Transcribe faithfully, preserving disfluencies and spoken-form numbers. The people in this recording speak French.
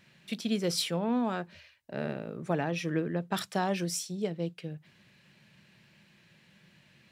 utilisation, heu heu, voilà, je le la partage aussi avec, heu